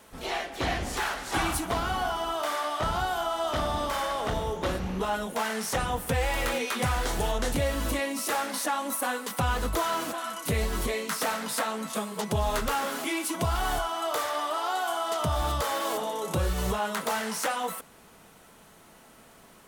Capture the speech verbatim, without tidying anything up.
一起温暖欢笑飞扬，我们天天向上散发的光，天天向上乘风破浪，一起温暖欢笑。